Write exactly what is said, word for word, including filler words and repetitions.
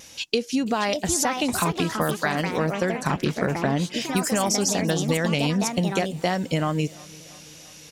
If you buy if a you second buy a copy second for a friend, friend or a third copy for a friend, you can, you can also send us their names and get them in on these